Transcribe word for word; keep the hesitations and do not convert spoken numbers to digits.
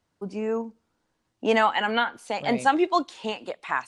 you, you know, and I'm not saying, right. and some people can't get past